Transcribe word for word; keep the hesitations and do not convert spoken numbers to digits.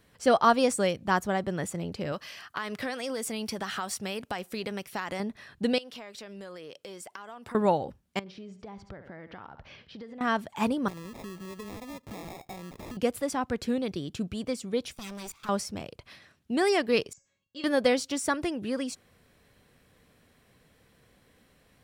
So obviously, that's what I've been listening to. I'm currently listening to The Housemaid by Frida McFadden. The main character, Millie, is out on parole, and she's desperate for a job. She doesn't have any money. She's living out of her pet, and she gets this opportunity to be this rich family's housemaid. Millie agrees, even though there's just something really